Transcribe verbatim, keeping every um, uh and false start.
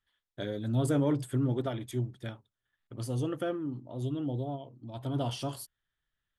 آه، لان هو زي ما قلت فيلم موجود على اليوتيوب بتاع. بس اظن فاهم، اظن الموضوع معتمد على الشخص.